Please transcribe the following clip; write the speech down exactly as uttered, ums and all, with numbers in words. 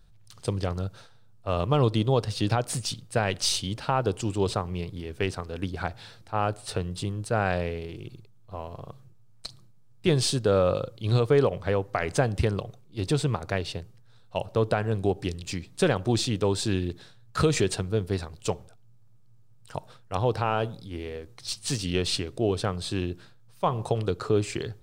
怎么讲呢？呃，曼罗迪诺其实他自己在其他的著作上面也非常的厉害。他曾经在呃电视的《银河飞龙》还有《百战天龙》，也就是马盖先，哦，都担任过编剧。这两部戏都是科学成分非常重的。好，然后他也自己也写过像是放空的科学，